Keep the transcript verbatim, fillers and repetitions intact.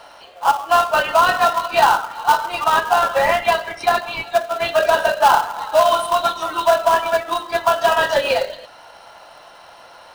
अपना परिवार का मुखिया अपनी माता बहन या बिटिया की इज्जत को नहीं बचा सकता तो उसको तो चुल्लू पर पानी में डूब के मर जाना चाहिए।